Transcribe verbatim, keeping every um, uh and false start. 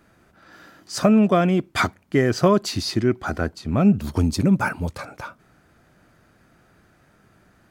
선관위 밖에서 지시를 받았지만 누군지는 말 못한다.